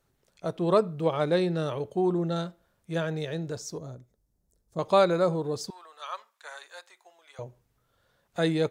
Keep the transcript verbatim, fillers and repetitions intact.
أترد علينا عقولنا؟ يعني عند السؤال. فقال له الرسول: نعم، كهيئتكم اليوم، أي